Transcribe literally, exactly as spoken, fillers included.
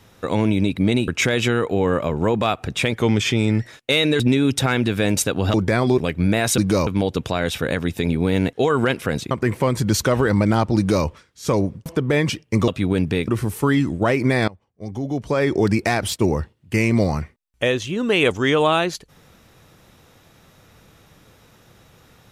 own unique mini treasure or a robot Pachinko machine. And there's new timed events that will help download like massive Go. multipliers for everything you win, or Rent Frenzy. Something fun to discover in Monopoly Go. So off the bench and go help you win big for free right now on Google Play or the App Store. Game on. As you may have realized,